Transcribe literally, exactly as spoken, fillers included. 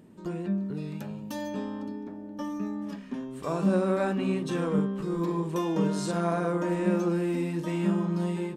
Father, I need your approval. Was I really the only